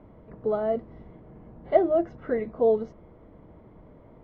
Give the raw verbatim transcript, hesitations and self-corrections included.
blood. It looks pretty cool. Just